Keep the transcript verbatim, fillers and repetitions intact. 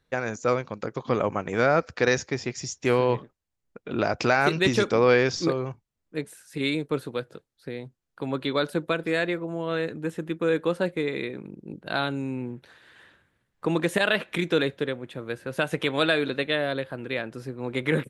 han estado en contacto con la humanidad? ¿Crees que sí existió sí. la Sí, Atlantis de y hecho, todo me- eso? ex- sí, por supuesto, sí. Como que igual soy partidario como de, de ese tipo de cosas que han... Como que se ha reescrito la historia muchas veces. O sea, se quemó la biblioteca de Alejandría, entonces como que creo